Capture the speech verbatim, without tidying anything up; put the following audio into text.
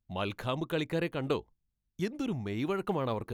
മൽഖാംബ് കളിക്കാരെ കണ്ടോ? എന്തൊരു മെയ്വഴക്കമാണ് അവർക്ക്!